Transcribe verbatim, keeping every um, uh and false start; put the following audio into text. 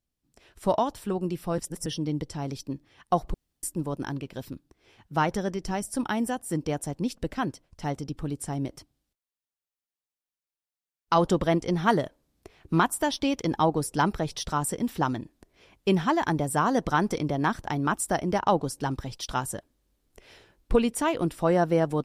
Vor Ort flogen die Fäuste zwischen den Beteiligten. Auch Polizisten wurden angegriffen. Weitere Details zum Einsatz sind derzeit nicht bekannt, teilte die Polizei mit. Auto brennt in Halle. Mazda steht in August-Lamprecht-Straße in Flammen. In Halle an der Saale brannte in der Nacht ein Mazda in der August-Lamprecht-Straße. Polizei und Feuerwehr wurden